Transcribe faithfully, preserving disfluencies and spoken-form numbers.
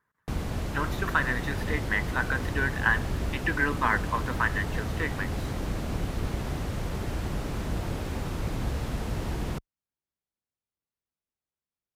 Notes to financial statements are considered an integral part of the financial statements.